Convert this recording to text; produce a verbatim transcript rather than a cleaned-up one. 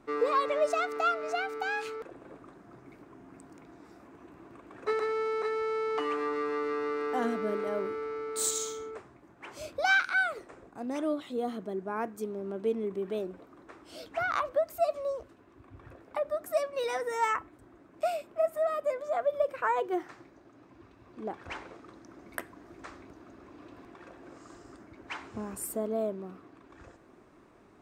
Ja, du bist öfter, du bist öfter. اهبل اوي. لا انا روح يا هبل، بعدي من ما بين البيبان. لا ارجوك سيبني، ارجوك سيبني لو سمحت، لو سمحت انا مش هعمل لك حاجه. لا مع السلامه.